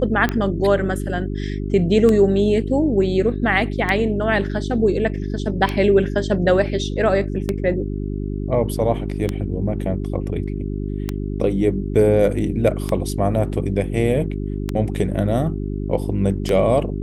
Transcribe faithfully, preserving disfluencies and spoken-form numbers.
تاخد معاك نجار مثلا، تديله يوميته ويروح معاك يعاين نوع الخشب ويقول لك الخشب ده حلو الخشب ده وحش. ايه رأيك في الفكرة دي؟ اه بصراحة كثير حلوة، ما كانت خطرت لي. طيب آه، لا خلص، معناته إذا هيك ممكن أنا أخذ نجار